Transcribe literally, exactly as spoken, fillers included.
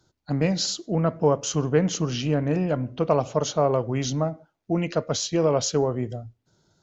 A més, una por absorbent sorgia en ell amb tota la força de l'egoisme, única passió de la seua vida.